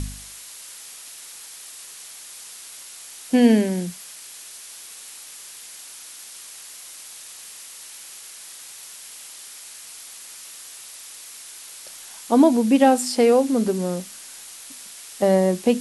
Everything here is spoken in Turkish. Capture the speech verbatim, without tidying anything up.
Hımm. Ama bu biraz şey olmadı mı? Eee, pek